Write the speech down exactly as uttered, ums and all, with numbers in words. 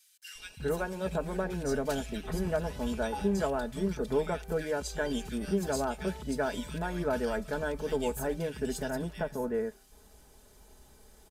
黒髪のサブマリンの裏話、ピンガの存在。ピンガはジンと同格という扱いにし、ピンガは組織が一枚岩ではいかないことを体現するキャラにしたそうです。